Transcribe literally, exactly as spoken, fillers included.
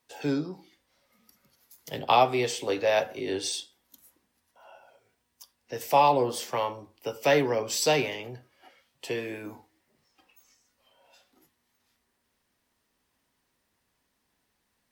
who, and obviously that is, uh, that follows from the Pharaoh saying to